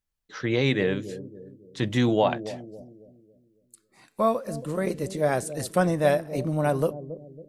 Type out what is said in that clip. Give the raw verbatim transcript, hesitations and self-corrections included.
creative to do what? Well, it's great that you asked. It's funny that even when I look